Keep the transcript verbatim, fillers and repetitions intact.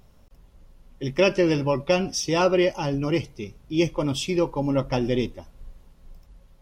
El cráter del volcán se abre al noreste y es conocido como la caldereta.